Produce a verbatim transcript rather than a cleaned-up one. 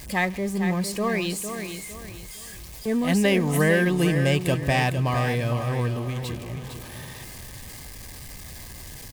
characters and more stories. More and they stories. rarely make a bad Mario or Luigi game.